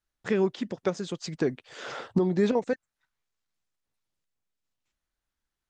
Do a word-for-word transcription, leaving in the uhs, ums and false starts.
prérequis pour percer sur TikTok. Donc déjà, en fait,